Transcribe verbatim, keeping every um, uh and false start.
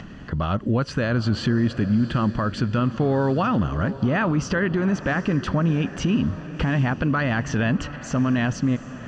About What's That is a series that you, Tom Parks, have done for a while now, right? Yeah, we started doing this back in twenty eighteen. Kind of happened by accident. Someone asked me,